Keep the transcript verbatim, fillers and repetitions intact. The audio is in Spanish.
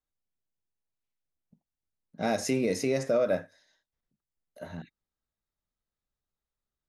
Ah, sigue, sigue hasta ahora. Ajá.